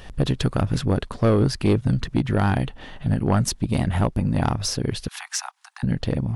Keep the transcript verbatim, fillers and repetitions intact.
Petr took off his wet clothes, gave them to be dried, and at once began helping the officers to fix up the dinner table.